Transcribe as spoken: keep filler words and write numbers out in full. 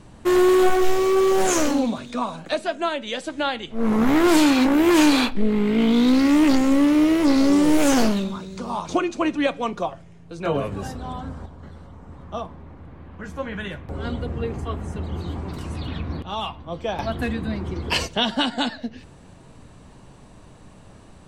Oh my god. S F ninety, S F ninety. Oh my god. twenty twenty-three F one car. There's no way. This. Oh. We're just filming a video. I'm the police officer. Oh, okay. What are you doing here?